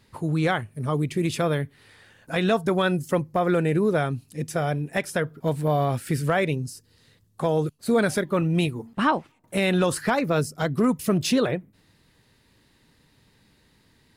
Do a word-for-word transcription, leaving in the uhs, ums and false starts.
who we are and how we treat each other. I love the one from Pablo Neruda. It's an excerpt of uh, his writings called Suban a ser conmigo. Wow. And Los Jaivas, a group from Chile,